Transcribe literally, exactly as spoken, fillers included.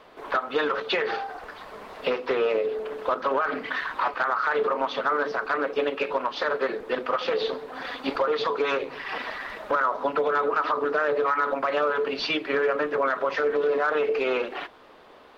También los chefs, este, cuando van a trabajar y promocionar esa carne, tienen que conocer del, del proceso. Y por eso que, bueno, junto con algunas facultades que nos han acompañado desde el principio y obviamente con el apoyo de Ludelar, es que